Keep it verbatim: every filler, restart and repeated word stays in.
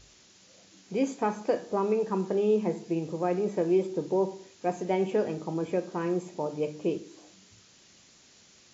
This trusted plumbing company has been providing service to both residential and commercial clients for decades.